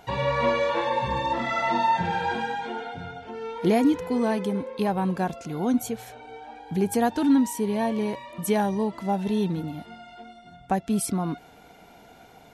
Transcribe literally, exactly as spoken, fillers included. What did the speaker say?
Леонид Кулагин и Авангард Леонтьев в литературном сериале «Диалог во времени» по письмам